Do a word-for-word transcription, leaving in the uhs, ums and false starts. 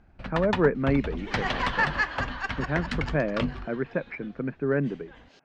However it may be, said Hester, it has prepared a reception for Mister Enderby.